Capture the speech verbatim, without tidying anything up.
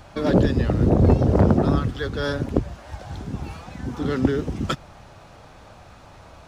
കാറ്റ് തന്നെയാണ്. നമ്മുടെ നാട്ടിലൊക്കെ ഇത് കണ്ട്